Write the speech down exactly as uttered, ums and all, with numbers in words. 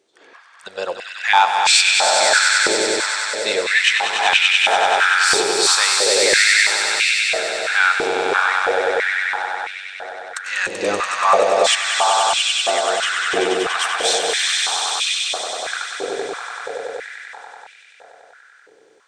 The middle half here. The original half same here. And down at the bottom of the screen, the original